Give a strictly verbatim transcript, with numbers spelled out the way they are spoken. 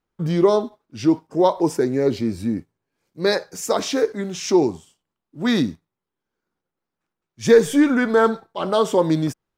diront, je crois au Seigneur Jésus. Mais sachez une chose, oui, Jésus lui-même, pendant son ministère,